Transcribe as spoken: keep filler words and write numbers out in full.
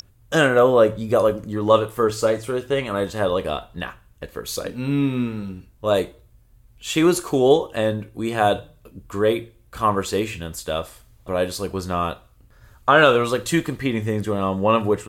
I don't know, like, you got, like, your love at first sight sort of thing, and I just had, like, a nah at first sight. Mm. Like, she was cool, and we had great conversation and stuff, but I just, like, was not... I don't know, there was, like, two competing things going on, one of which